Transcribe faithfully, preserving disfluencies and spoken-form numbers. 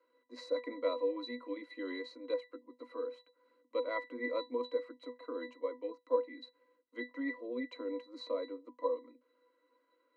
The second battle was equally furious and desperate with the first, but after the utmost efforts of courage by both parties, victory wholly turned to the side of the Parliament.